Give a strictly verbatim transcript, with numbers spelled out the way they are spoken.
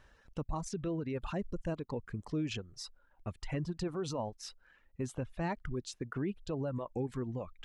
The possibility of hypothetical conclusions, of tentative results, is the fact which the Greek dilemma overlooked.